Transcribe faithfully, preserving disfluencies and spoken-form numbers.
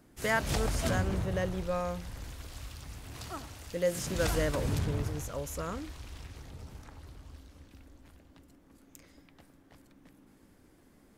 wird, dann will er lieber... Will er sich lieber selber umbringen, so wie es aussah.